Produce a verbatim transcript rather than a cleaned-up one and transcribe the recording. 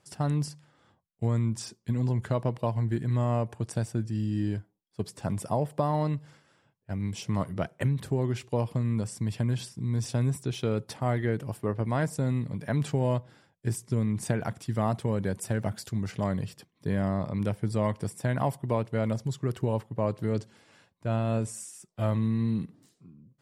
Substanz. Und in unserem Körper brauchen wir immer Prozesse, die Substanz aufbauen. Wir haben schon mal über mTOR gesprochen, das mechanistische Target of Rapamycin. Und mTOR ist so ein Zellaktivator, der Zellwachstum beschleunigt, der ähm, dafür sorgt, dass Zellen aufgebaut werden, dass Muskulatur aufgebaut wird, dass ähm,